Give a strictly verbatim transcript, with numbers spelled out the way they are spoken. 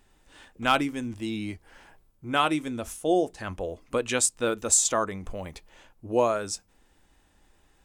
Not even the not even the full temple, but just the, the starting point was